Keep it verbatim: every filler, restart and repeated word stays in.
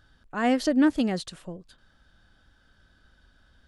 I have said nothing as to fault.